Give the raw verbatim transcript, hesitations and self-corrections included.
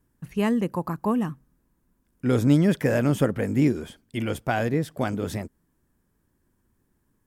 comercial de Coca-Cola. Los niños quedaron sorprendidos y los padres cuando se